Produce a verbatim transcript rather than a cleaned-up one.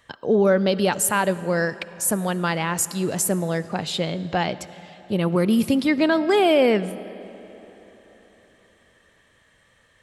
Or maybe outside of work, someone might ask you a similar question, but, you know, where do you think you're going to live?